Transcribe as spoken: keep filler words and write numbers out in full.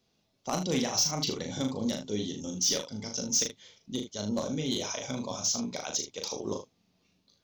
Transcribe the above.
反對廿三條令香港人對言論自由更加珍惜，亦引來咩嘢係香港核心價值嘅討論。